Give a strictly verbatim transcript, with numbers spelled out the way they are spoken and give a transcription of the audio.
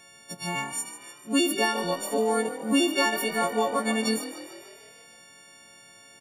We gotta work forward, we gotta figure out what we're gonna do.